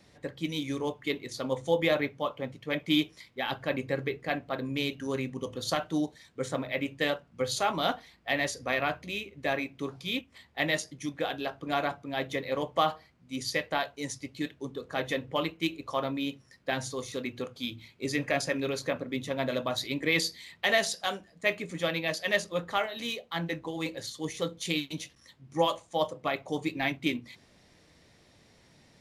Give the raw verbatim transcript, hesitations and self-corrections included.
terkini European Islamophobia Report twenty twenty yang akan diterbitkan pada Mei dua ribu dua puluh satu bersama editor bersama Enes Bayrakli dari Turki. Enes juga adalah pengarah pengajian Eropah di SETA Institute untuk Kajian Politik, Ekonomi dan Sosial di Turki. Izinkan saya meneruskan perbincangan dalam bahasa Inggeris. Enes, um, thank you for joining us. Enes, we're currently undergoing a social change brought forth by COVID nineteen.